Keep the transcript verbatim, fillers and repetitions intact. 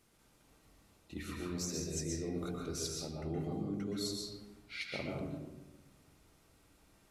Die früheste Erzählung des Pandora-Mythos stammt